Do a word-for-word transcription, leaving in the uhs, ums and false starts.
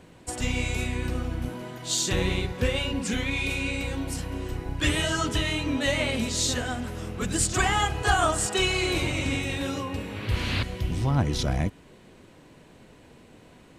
Shaping dreams, building nation with the strength of steel. Vizag.